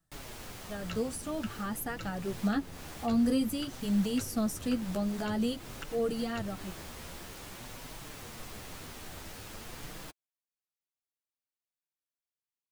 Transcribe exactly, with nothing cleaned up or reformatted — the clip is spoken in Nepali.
र दोस्रो भाषाका रूपमा अङ्ग्रेजी, हिन्दी, संस्कृत, बङ्गाली, ओडिया रहे।